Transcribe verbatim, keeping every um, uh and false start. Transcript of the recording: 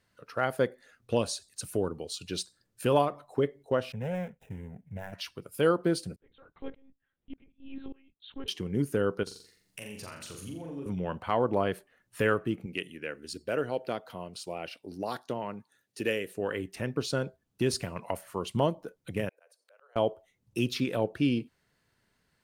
no traffic. Plus, it's affordable. So just fill out a quick questionnaire to match with a therapist. And if things aren't clicking, you can easily switch to a new therapist anytime. So if you want to live a more empowered life, therapy can get you there. Visit betterhelp.com slash locked on today for a ten percent discount off the first month. Again, that's BetterHelp, H E L P